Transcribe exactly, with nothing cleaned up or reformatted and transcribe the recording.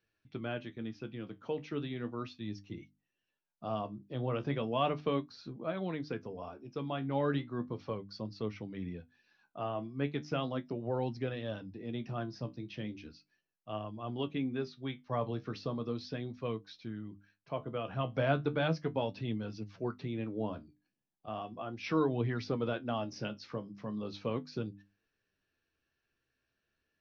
to magic, and he said, you know, the culture of the university is key. Um, and what I think a lot of folks, I won't even say it's a lot, it's a minority group of folks on social media, um, make it sound like the world's going to end anytime something changes. Um, I'm looking this week probably for some of those same folks to talk about how bad the basketball team is at fourteen and one. Um, I'm sure we'll hear some of that nonsense from from those folks. And